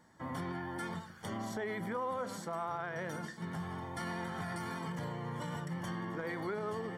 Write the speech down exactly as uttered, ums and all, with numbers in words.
Save your sighs. They will